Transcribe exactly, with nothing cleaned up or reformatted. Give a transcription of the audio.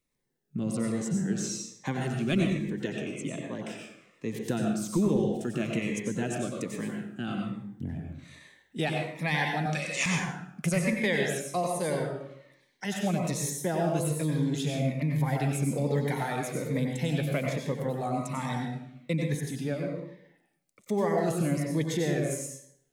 most of our listeners haven't had to do anything for decades yet. Like, they've done school for decades, but that's looked different. Um, right. Yeah, can I add one thing? Yeah. Because I think there's also, I just want to dispel this illusion, inviting some older guys who have maintained a friendship over a long time into the studio for our listeners, which is,